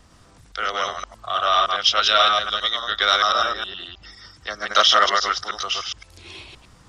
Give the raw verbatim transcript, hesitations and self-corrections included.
Pero bueno, ahora pensar ya en el domingo que queda nada y, y a intentar sacar los tres puntos.